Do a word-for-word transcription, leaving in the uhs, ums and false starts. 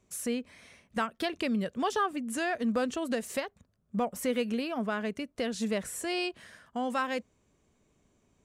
C'est dans quelques minutes. Moi, j'ai envie de dire une bonne chose de faite. Bon, c'est réglé. On va arrêter de tergiverser. On va arrêter